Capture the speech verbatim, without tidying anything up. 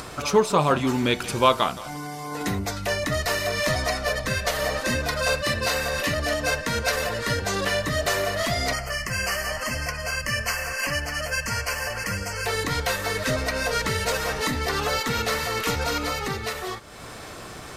չորս հարյուր ու մեկ թվական։